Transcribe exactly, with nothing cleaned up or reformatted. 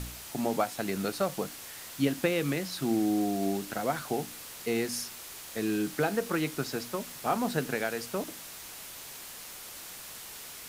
cómo va saliendo el software. Y el P M, su trabajo es, el plan de proyecto es esto, vamos a entregar esto,